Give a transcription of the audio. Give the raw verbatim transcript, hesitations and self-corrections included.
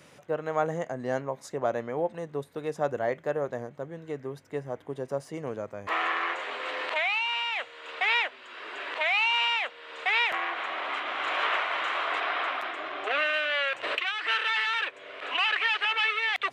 करने वाले हैं अलियान व्लॉग्स के बारे में। वो अपने दोस्तों के साथ राइड कर रहे होते हैं, तभी उनके दोस्त के साथ कुछ ऐसा सीन हो जाता है।